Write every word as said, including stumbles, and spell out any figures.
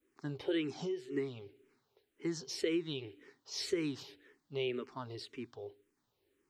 and putting his name, his saving, safe name upon his people.